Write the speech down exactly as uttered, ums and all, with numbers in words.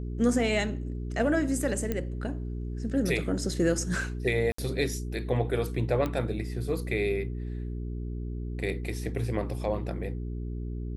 No sé, ¿alguna vez viste la serie de Pucca? Siempre se me Sí, tocaron esos videos. eh, esos, este, como que los pintaban tan deliciosos que, que, que siempre se me antojaban también.